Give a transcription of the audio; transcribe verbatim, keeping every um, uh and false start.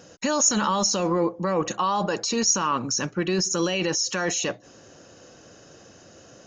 Pilson also wrote all but two songs and produced the latest Starship.